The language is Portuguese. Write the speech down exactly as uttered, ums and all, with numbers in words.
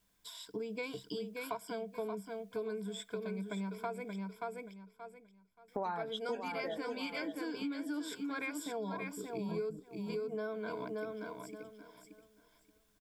liguem e que façam como pelo menos os que eu tenho apanhado fazem, que fazem, fazem, claro, tipo, não claro, diretamente, claro, mas eles esclarecem logo. E eu, e eu não, não, não, não, não.